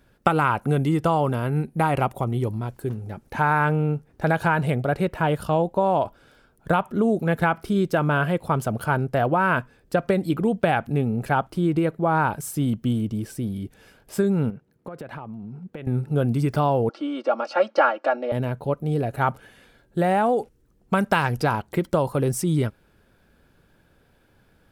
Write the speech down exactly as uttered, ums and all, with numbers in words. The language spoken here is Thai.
ตลาดเงินดิจิทัลนั้นได้รับความนิยมมากขึ้นครับทางธนาคารแห่งประเทศไทยเขาก็รับลูกนะครับที่จะมาให้ความสำคัญแต่ว่าจะเป็นอีกรูปแบบหนึ่งครับที่เรียกว่า ซี บี ดี ซี ซึ่งก็จะทำเป็นเงินดิจิทัลที่จะมาใช้จ่ายกันในอนาคตนี่แหละครับแล้วมันต่างจากคริปโตเคอเรนซี